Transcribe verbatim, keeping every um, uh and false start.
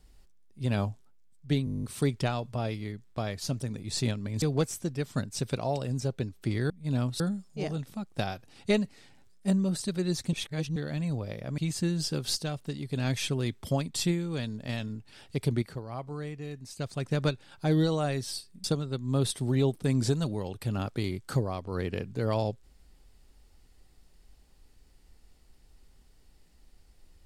you know, being freaked out by you by something that you see on Main Street. What's the difference if it all ends up in fear? You know, sir. Well, yeah. then fuck that. And and most of it is conjecture anyway. I mean, pieces of stuff that you can actually point to, and and it can be corroborated and stuff like that. But I realize some of the most real things in the world cannot be corroborated. They're all